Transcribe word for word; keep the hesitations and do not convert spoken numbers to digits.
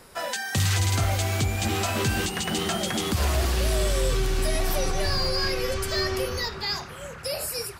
This is not what you're talking about. This is